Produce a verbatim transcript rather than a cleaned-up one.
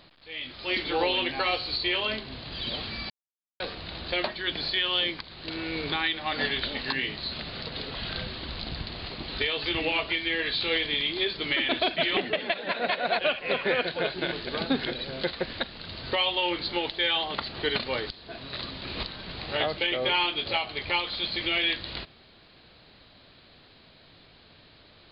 Flames are rolling across the ceiling. Temperature at the ceiling, nine hundred-ish degrees. Dale's going to walk in there to show you that he is the man of steel. Crawl low and smoke Dale. That's good advice. Right, spank down. The top of the couch just ignited.